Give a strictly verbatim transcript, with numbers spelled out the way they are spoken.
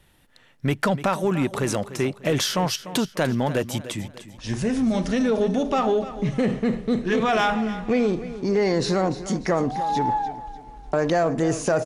Mais quand Paro lui est présentée, elle change totalement d'attitude. Je vais vous montrer le robot Paro. Le voilà. Oui, il est gentil comme tout. Regardez ça.